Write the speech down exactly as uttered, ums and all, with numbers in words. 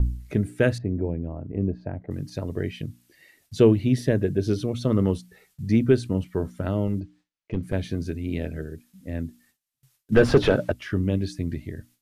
confessing going on in the sacrament celebration. So he said that this is some of the most deepest, most profound confessions that he had heard. And that's such a, a tremendous thing to hear.